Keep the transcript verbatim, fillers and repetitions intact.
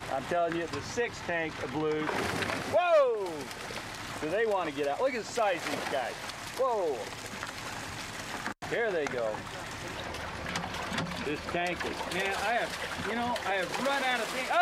I'm telling you, the six tank of blues. Whoa! Do they want to get out? Look at the size of these guys. Whoa! There they go. This tank is, man, I have, you know, I have run out of things.